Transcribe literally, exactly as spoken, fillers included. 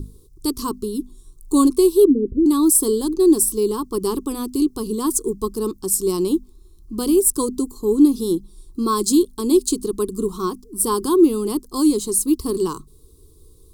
तथापि, कोणतेही मोठे नाव संलग्न नसलेला पदार्पणातील पहिलाच उपक्रम असल्याने बरेच कौतुक होऊनही माज़ी अनेक चित्रपटगृहात जागा मिळवण्यात अयशस्वी ठरला.